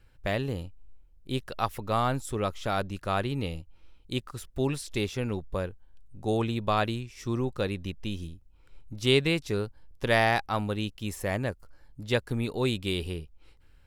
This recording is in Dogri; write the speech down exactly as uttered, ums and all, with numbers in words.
पैह्‌लें, इक अफगान सुरक्षा अधिकारी ने इक पुलस स्टेशन उप्पर गोलीबारी शुरू करी दित्ती ही, जेह्‌दे च त्रै अमरीकी सैनक जख्मी होई गे हे।